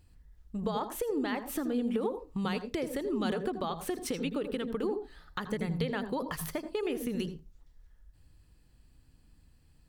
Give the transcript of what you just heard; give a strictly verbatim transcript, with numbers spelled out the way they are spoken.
Boxing match సమయంలో Mike Tyson మరొక boxer చెవి కొరికినప్పుడు అతడంటే నాకు అసహ్యమేసింది.